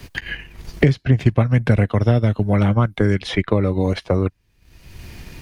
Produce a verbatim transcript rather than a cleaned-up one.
Es principalmente recordada como la amante del psicólogo estadounidense.